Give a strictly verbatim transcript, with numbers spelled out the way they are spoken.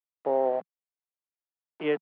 for it